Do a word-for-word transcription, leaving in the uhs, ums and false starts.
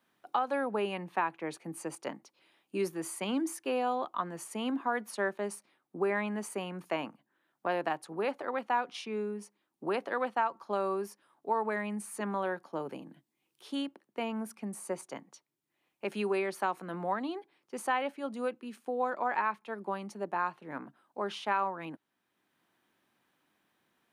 other weigh-in factors consistent. Use the same scale on the same hard surface, wearing the same thing, whether that's with or without shoes, with or without clothes, or wearing similar clothing. Keep things consistent. If you weigh yourself in the morning, decide if you'll do it before or after going to the bathroom or showering.